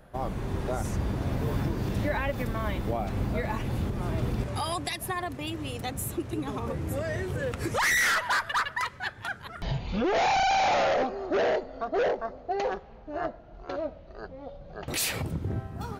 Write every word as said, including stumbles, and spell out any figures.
You're out of your mind. Why? You're out of your mind. Oh, that's not a baby. That's something else. What is it?